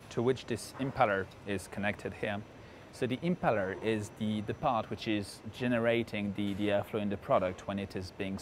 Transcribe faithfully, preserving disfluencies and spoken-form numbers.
to which this impeller is connected here. So the impeller is the, the part which is generating the, the airflow in the product when it is being